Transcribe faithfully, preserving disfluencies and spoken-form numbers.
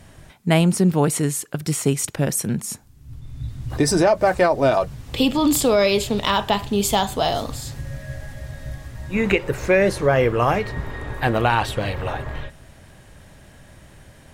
Names and voices of deceased persons. This is Outback Out Loud. People and stories from Outback New South Wales. You get the first ray of light and the last ray of light.